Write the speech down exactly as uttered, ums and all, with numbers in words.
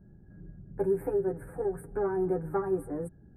but he favored false blind advisors